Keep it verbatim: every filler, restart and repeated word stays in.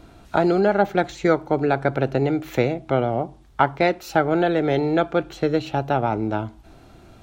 En una reflexió com la que pretenem fer, però, aquest segon element no pot ser deixat a banda.